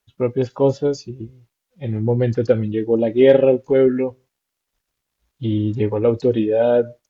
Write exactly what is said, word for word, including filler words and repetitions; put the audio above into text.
sus propias cosas y en un momento también llegó la guerra al pueblo y llegó la autoridad